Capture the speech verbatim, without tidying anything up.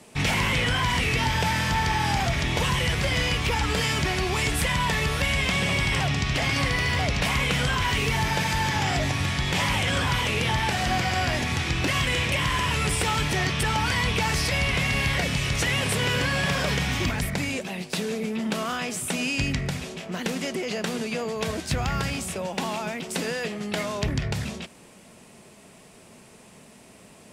So hard to know.